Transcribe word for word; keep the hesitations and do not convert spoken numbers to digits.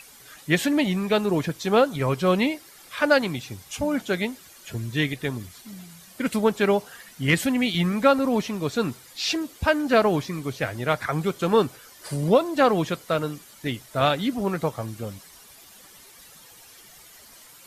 예수님은 인간으로 오셨지만 여전히 하나님이신 초월적인 존재이기 때문이죠. 그리고 두 번째로 예수님이 인간으로 오신 것은 심판자로 오신 것이 아니라 강조점은 구원자로 오셨다는 데 있다. 이 부분을 더 강조합니다.